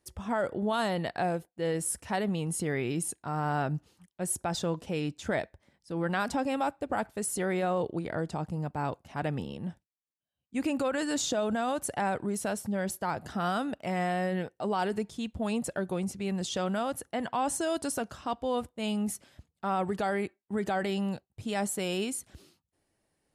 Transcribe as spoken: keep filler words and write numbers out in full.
It's part one of this ketamine series, um, a Special K trip. So we're not talking about the breakfast cereal. We are talking about ketamine. You can go to the show notes at recess nurse dot com, and a lot of the key points are going to be in the show notes. And also just a couple of things uh, regarding regarding P S As.